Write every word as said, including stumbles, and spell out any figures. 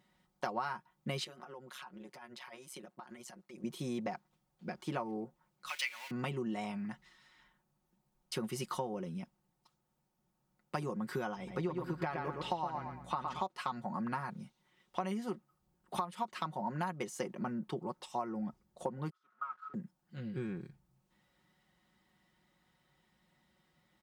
แต่ว่าในเชิงอารมณ์ขันหรือการใช้ศิลปะในสันติวิธีแบบแบบที่เราเข้าใจกันว่าไม่รุนแรงนะเชิงฟิสิกอลอะไรเงี้ยประโยชน์มันคืออะไรประโยชน์มันคือการลดทอนความชอบธรรมของอำนาจไงพอในที่สุดความชอบธรรมของอำนาจเบ็ดเสร็จมันถูกลดทอนลงอ่ะคนก็คิดมากขึ้นอืม